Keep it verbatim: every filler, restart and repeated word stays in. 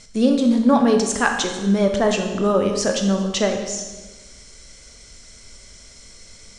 The Indian had not made his capture for the mere pleasure and glory of such a novel chase.